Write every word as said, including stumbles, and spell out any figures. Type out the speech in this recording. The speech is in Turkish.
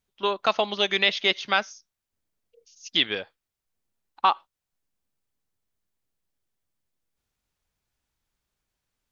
kafamıza güneş geçmez gibi. A-